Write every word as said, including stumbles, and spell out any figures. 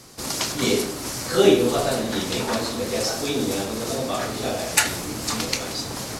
也可以的话，当然也没关系的，给他归你啊，或者帮我保留下来，没有关系。